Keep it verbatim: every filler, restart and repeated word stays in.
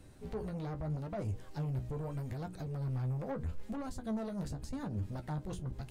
Ito ng laban mga bay ay nagpuro ng galak ang mga manunood mula sa kanilang nasaksihan matapos magpakita